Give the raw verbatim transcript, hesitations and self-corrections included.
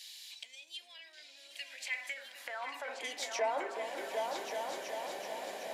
And then you want to remove the protective film from each drum.